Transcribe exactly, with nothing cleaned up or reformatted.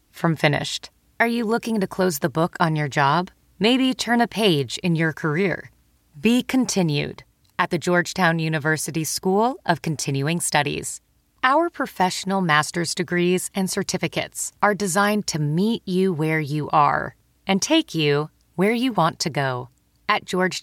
from finished? Are you looking to close the book on your job? Maybe turn a page in your career? Be continued at the Georgetown University School of Continuing Studies. Our professional master's degrees and certificates are designed to meet you where you are and take you where you want to go. At Georgetown